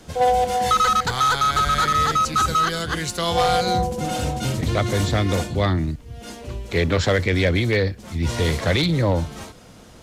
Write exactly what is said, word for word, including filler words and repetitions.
Ay, chiste novia de Cristóbal. Está pensando Juan, que no sabe qué día vive, y dice, cariño,